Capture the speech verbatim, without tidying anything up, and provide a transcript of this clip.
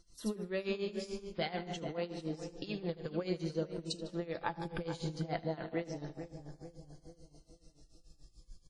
would raise the average of wages, even if the wages of particular occupations had not risen.